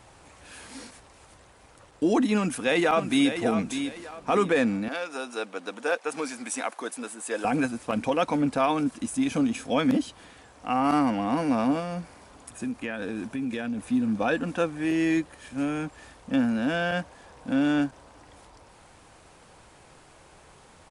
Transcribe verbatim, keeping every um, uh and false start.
Odin und Freya B. Punkt. Hallo Ben. Ja, das muss ich jetzt ein bisschen abkürzen, das ist sehr lang, das ist zwar ein toller Kommentar und ich sehe schon, ich freue mich. Aber sind gerne, bin gerne viel im Wald unterwegs. Ja,